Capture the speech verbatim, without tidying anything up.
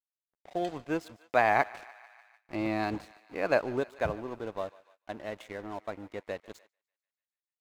pull this back, and yeah, that lip's got a little bit of a, an edge here. I don't know if I can get that just